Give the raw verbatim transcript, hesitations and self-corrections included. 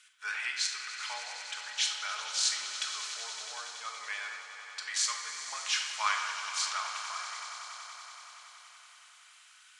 The haste of the call to reach the battle seemed to the forlorn young man to be something much finer than stout fighting.